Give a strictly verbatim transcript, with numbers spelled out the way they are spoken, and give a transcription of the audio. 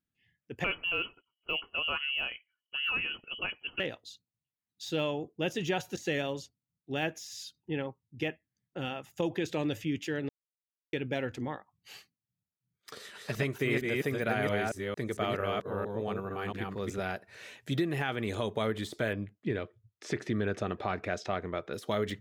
The pa- sales. So let's adjust the sales. Let's, you know, get uh, focused on the future and get a better tomorrow. I think the, the, the thing that I always do, think about or, or, or want to remind people is that if you didn't have any hope, why would you spend, you know, sixty minutes on a podcast talking about this? Why would you